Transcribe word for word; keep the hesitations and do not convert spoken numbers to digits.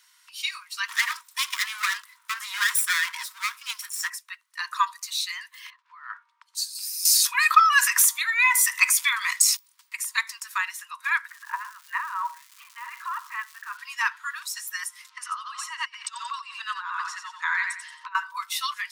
huge. Like, I don't think anyone on the U S side is walking into this exp- uh, competition or what do you call this? Experience? Experiment. Expecting to find a single parent, because as of now, Kinetic Content, the company that produces this, has always said that they don't believe in allowing single parents um, or children